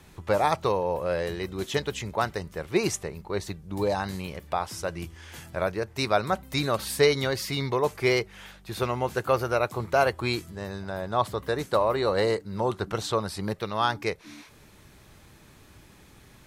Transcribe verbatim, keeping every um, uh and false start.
superato eh, le duecentocinquanta interviste in questi due anni e passa di Radioattiva al Mattino, segno e simbolo che ci sono molte cose da raccontare qui nel nostro territorio e molte persone si mettono anche